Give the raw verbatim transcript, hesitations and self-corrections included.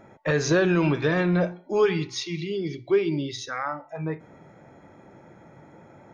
Azal n umdan ur yettili deg wayen yesɛa amakan.